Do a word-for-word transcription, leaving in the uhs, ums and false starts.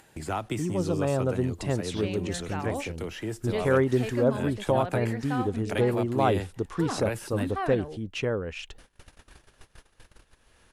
He was a man of intense religious conviction, who carried into every thought and deed of his daily life the precepts of the faith he cherished.